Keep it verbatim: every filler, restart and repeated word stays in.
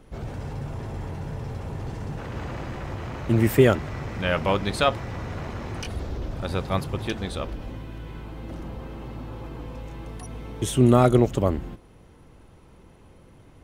Inwiefern? Naja, er baut nichts ab. Also er transportiert nichts ab. Bist du nah genug dran?